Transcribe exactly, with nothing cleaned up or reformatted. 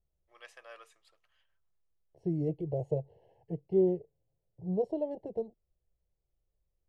una escena de Los Simpsons. Sí, es que pasa. Es que no solamente tan